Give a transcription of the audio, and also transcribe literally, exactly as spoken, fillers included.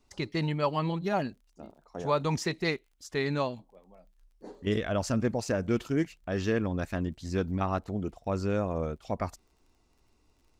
qui était numéro un mondial. Tu vois, donc c'était, c'était énorme, quoi. Voilà. Et alors, ça me fait penser à deux trucs. À Gel, on a fait un épisode marathon de trois heures, euh, trois parties.